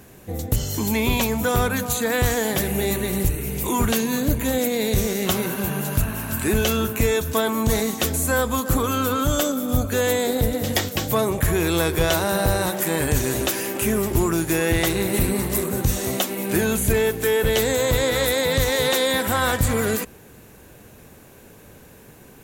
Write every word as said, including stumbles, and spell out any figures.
नींद और चैन मेरे उड़ गए, दिल के पन्ने सब खुल गए। पंख लगा कर क्यों उड़ गए, दिल से तेरे हाथ जुड़